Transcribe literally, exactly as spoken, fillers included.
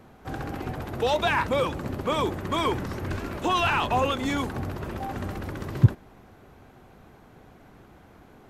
Fall back! Move! Move! Move! Pull out! All of you!